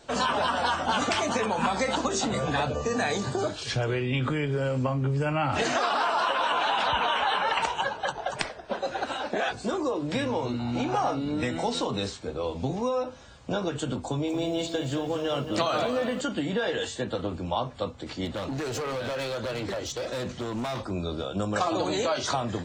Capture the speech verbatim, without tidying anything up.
負けても負け越しになってない。喋りにくい番組だな。なんかでも今でこそですけど、僕がなんかちょっと小耳にした情報にあると大概でちょっとイライラしてた時もあったって聞いたんで。でそれは誰が誰に対して？えっとマー君が野村監督に対して。監督